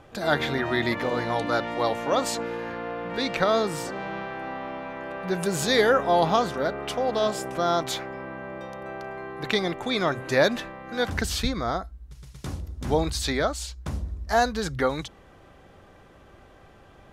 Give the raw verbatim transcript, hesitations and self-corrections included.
actually really going all that well for us, because the Vizier Al-Hazred told us that the King and Queen are dead, and that Cassima won't see us, and is going to